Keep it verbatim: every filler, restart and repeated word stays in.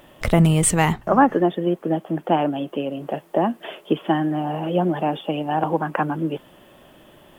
nézve. A változás az épületünk termeit érintette, hiszen január elsejével a Hovankálmán művészeti